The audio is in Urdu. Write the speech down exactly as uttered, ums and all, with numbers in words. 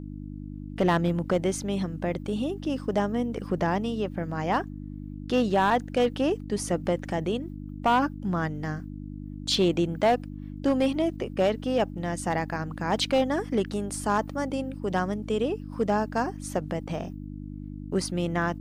کلام مقدس میں ہم پڑھتے ہیں کہ خداوند خدا نے یہ فرمایا کہ یاد کر کے تو سبت کا دن پاک ماننا، چھ دن تک تو محنت کر کے اپنا سارا کام کاج کرنا، لیکن ساتواں دن خداوند تیرے خدا کا سبت ہے، اس میں نہ